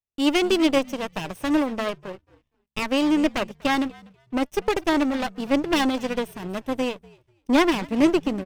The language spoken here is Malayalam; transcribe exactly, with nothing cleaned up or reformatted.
ഇവന്റിനിടെ ചില തടസ്സങ്ങൾ ഉണ്ടായപ്പോൾ അവയിൽ നിന്ന് പഠിക്കാനും മെച്ചപ്പെടുത്താനുമുള്ള ഇവന്റ് മാനേജറുടെ സന്നദ്ധതയെ ഞാൻ അഭിനന്ദിക്കുന്നു.